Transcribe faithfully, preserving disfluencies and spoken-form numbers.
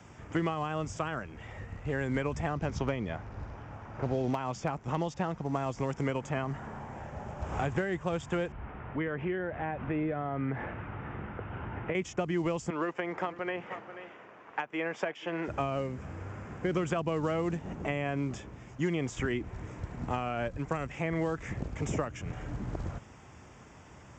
Three Mile Island Siren here in Middletown, Pennsylvania. A couple miles south of Hummelstown, a couple miles north of Middletown. Uh, very close to it. We are here at the um, H W Wilson Roofing Company at the intersection of Fiddler's Elbow Road and Union Street uh, in front of Handwork Construction.